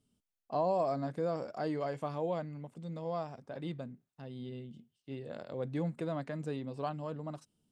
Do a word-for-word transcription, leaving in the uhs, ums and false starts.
اه انا كده، ايوه ايوه، فهو إن المفروض ان هو تقريبا هيوديهم كده مكان زي مزرعه، ان هو اللي هم